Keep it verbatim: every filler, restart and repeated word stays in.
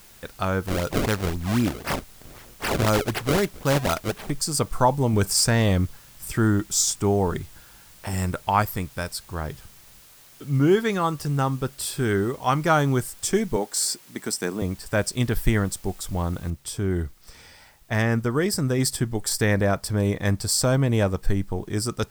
it over several years. So it's very clever. It fixes a problem with Sam through story, and I think that's great. Moving on to number two, I'm going with two books because they're linked. That's Interference Books one and two. And the reason these two books stand out to me and to so many other people is that the